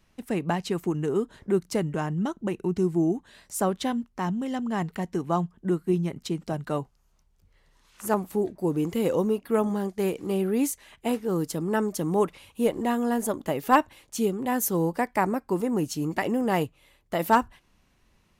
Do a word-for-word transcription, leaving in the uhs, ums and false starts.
hai phẩy ba triệu phụ nữ được chẩn đoán mắc bệnh ung thư vú, sáu trăm tám mươi lăm nghìn ca tử vong được ghi nhận trên toàn cầu. Dòng phụ của biến thể Omicron mang tên Neris E G chấm năm chấm một hiện đang lan rộng tại Pháp, chiếm đa số các ca mắc covid mười chín tại nước này. Tại Pháp,